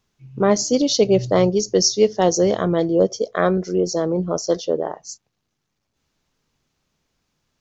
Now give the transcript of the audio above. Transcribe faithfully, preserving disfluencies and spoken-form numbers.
مسیری شگفت‌انگیز به سوی فضای عملیاتی امن روی زمین حاصل شده است.